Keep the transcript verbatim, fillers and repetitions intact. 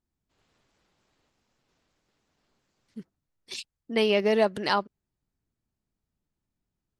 नहीं, अगर अपने आप